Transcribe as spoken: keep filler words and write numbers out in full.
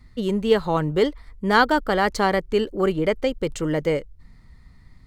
இந்திய ஹார்ன்பில் நாகா கலாச்சாரத்தில் ஒரு இடத்தைப் பெற்றுள்ளது.